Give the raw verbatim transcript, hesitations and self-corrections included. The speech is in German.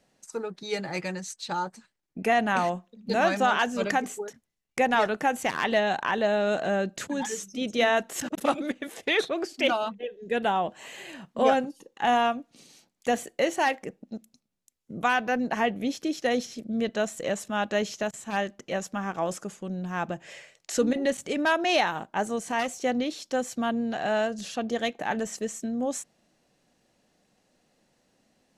Astrologie ein eigenes Chart. Genau. Ne? So, also du kannst, genau, ja. du kannst ja alle, alle äh, Tools, die dir zur Verfügung stehen, ja. genau. Und ja. ähm, das ist halt, war dann halt wichtig, dass ich mir das erstmal, dass ich das halt erstmal herausgefunden habe. Zumindest immer mehr. Also es heißt ja nicht, dass man äh, schon direkt alles wissen muss.